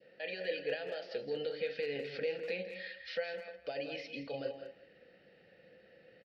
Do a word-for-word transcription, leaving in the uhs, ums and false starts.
del Grama, segundo jefe del frente, Frank París y comandante